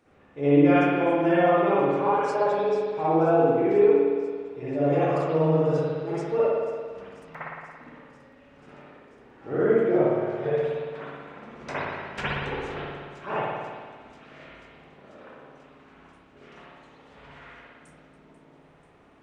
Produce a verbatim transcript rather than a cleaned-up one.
And you guys can go from there. Let me know in the comment sections how well you do. And uh, yeah, let's go into this next clip. There you go. Okay. Hi.